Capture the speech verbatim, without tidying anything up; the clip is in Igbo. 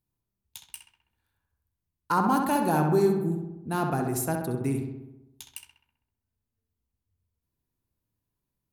Amaka ga-agba egwu n'abalị Satọde.